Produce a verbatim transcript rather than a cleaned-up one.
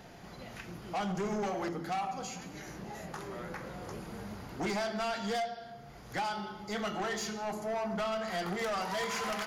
undo what we've accomplished. We have not yet gotten immigration reform done, and we are a nation of